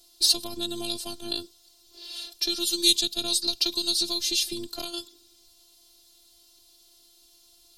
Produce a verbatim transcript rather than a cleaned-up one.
rysowane, namalowane. Czy rozumiecie teraz, dlaczego nazywał się Świnka?